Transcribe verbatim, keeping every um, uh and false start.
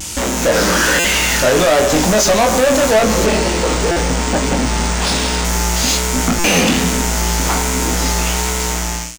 Aí tem que começar na ponta agora.